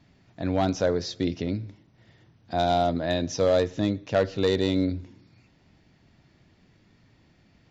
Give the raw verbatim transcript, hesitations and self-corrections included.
and once I was speaking. Um, and so I think calculating